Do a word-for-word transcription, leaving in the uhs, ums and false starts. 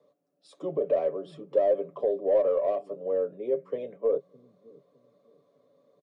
Scuba divers who dive in cold water often wear neoprene hoods.